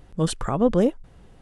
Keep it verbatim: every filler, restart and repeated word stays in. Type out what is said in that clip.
Most probably.